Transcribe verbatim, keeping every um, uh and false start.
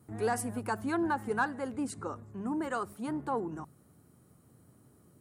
Clasificación nacional del disco, número ciento uno.